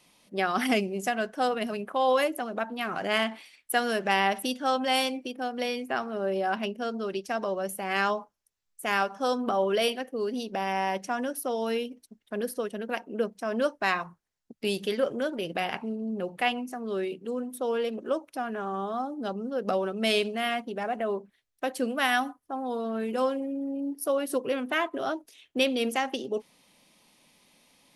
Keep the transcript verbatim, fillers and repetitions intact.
nhỏ hành cho nó thơm này, hành khô ấy, xong rồi băm nhỏ ra, xong rồi bà phi thơm lên, phi thơm lên xong rồi uh, hành thơm rồi thì cho bầu vào xào, xào thơm bầu lên các thứ thì bà cho nước sôi, cho nước sôi cho nước lạnh cũng được, cho nước vào tùy cái lượng nước để bà ăn nấu canh, xong rồi đun sôi lên một lúc cho nó ngấm rồi bầu nó mềm ra thì bà bắt đầu cho trứng vào, xong rồi đun sôi sục lên một phát nữa, nêm nếm gia vị bột